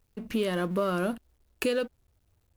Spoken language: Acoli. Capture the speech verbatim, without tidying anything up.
pyera aboro kelo